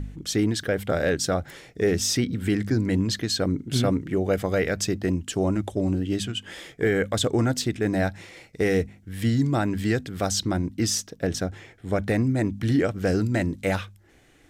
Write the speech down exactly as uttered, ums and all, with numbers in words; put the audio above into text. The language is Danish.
sceneskrifter, altså øh, se hvilket menneske, som, mm. som jo refererer til den tornekronede Jesus. Øh, og så undertitlen er øh, Wie man wird, was man ist, altså hvordan man bliver, hvad man er.